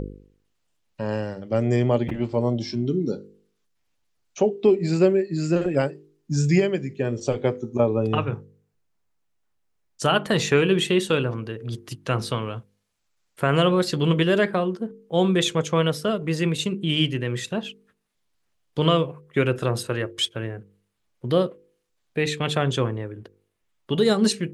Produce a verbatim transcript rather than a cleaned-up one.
Ha, ben Neymar gibi falan düşündüm de. Çok da izleme izleme yani izleyemedik yani sakatlıklardan ya. Abi zaten şöyle bir şey söylendi gittikten sonra. Fenerbahçe bunu bilerek aldı. on beş maç oynasa bizim için iyiydi demişler. Buna göre transfer yapmışlar yani. Bu da beş maç anca oynayabildi. Bu da yanlış bir